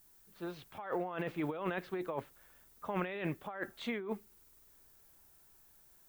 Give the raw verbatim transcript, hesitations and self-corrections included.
So this is part one, if you will. Next week I'll culminate in part two.